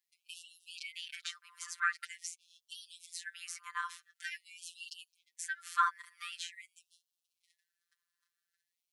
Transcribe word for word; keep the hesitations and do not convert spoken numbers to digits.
If you read any, it shall be Missus Radcliffe's, even if it's amusing enough, though worth reading. Some fun and nature in them.